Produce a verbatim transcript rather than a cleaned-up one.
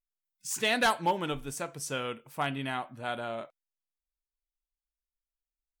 standout moment of this episode, finding out that uh,